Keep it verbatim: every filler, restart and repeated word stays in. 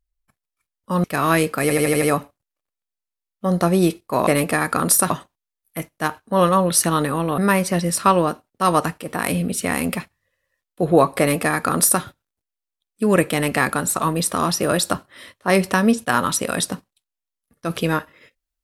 on mikä aika jo, jo, jo monta viikkoa kenenkään kanssa, että mulla on ollut sellainen olo, että mä itse asiassa halua tavata ketään ihmisiä enkä puhua kenenkään kanssa, juuri kenenkään kanssa omista asioista tai yhtään mistään asioista. Toki mä